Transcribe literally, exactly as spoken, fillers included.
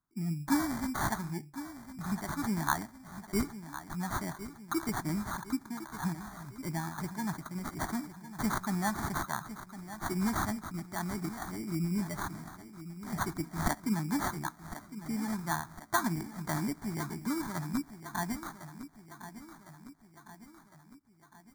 une deuxième chargée d'éducation générale et une affaire stupéfiante qui répond à cette question. C'est première, c'est une méthode qui me permet de créer les minutes d'assainissement. C'était exactement de cela que l'on va parler dans l'épisode d'aujourd'hui avec